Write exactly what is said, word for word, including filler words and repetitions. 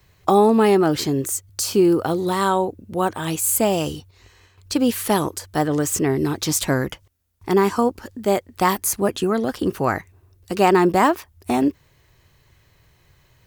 all my emotions, to allow what I say to be felt by the listener, not just heard. And I hope that that's what you're looking for. Again, I'm Bev, and